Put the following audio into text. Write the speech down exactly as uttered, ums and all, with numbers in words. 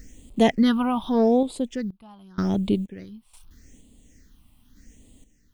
that never a hole such a galliard did grace.